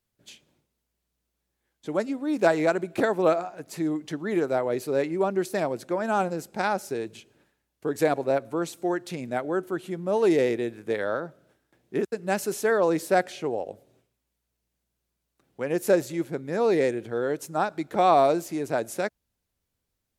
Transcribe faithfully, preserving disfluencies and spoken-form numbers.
So when you read that, you got to be careful to, to, to read it that way so that you understand what's going on in this passage. For example, that verse fourteen, that word for humiliated there isn't necessarily sexual. When it says you've humiliated her, it's not because he has had sex.